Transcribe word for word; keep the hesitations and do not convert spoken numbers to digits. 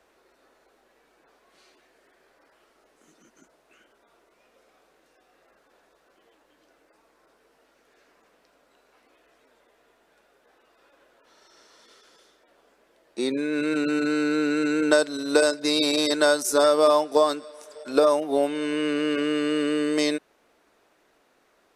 إن الذين سبقت لهم من